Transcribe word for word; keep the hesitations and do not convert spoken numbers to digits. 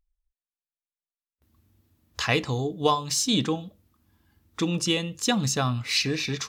抬头望隙中，中间将相时时处。